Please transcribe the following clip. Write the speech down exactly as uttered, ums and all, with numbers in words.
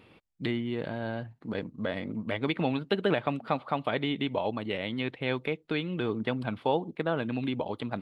Đi ờ, bạn bạn bạn có biết cái môn, tức tức là không không không phải đi đi bộ mà dạng như theo các tuyến đường trong thành phố, cái đó là môn đi bộ trong thành